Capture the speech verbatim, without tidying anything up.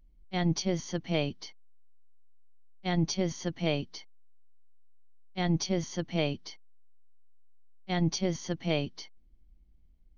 anticipate, anticipate, anticipate, anticipate.